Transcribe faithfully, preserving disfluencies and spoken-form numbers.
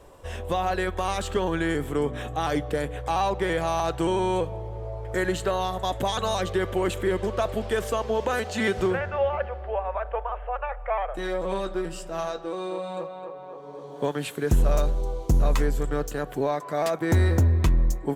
Vale mais que um livro, aí tem algo errado. Eles dão arma pra nós, depois pergunta por que somos bandido. Vem do ódio, porra, vai tomar só na cara. Terror do estado. Vou me expressar, talvez o meu tempo acabe.